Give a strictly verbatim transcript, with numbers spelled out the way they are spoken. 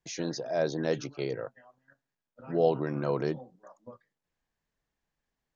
as an educator, Waldron noted.